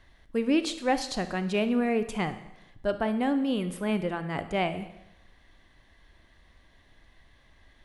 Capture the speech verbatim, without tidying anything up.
We reached Reshchuk on January tenth, but by no means landed on that day.